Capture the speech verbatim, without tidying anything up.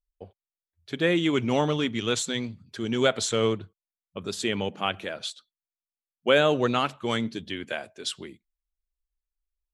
Today, you would normally be listening to a new episode of the C M O podcast. Well, we're not going to do that this week.